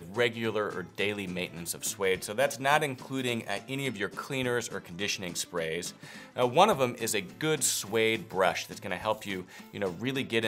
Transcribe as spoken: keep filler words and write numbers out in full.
regular or daily maintenance of suede. So that's not including uh, any of your cleaners or conditioning sprays. Uh, one of them is a good suede brush that's gonna help you, you know, really get